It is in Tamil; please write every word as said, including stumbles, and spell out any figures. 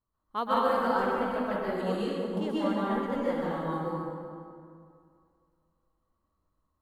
அவருக்கு அளிக்கப்பட்ட உயிர் முக்கியமான மனித தர்மமாகும்.